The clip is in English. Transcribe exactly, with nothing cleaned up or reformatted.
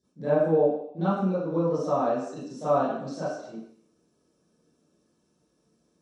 Therefore, nothing that the will decides is decided of necessity.